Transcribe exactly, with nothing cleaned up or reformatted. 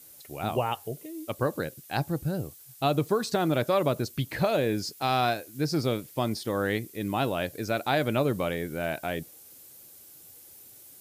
Wow. Wow. Okay. Appropriate. Apropos. Uh, the first time that I thought about this, because uh, this is a fun story in my life, is that I have another buddy that I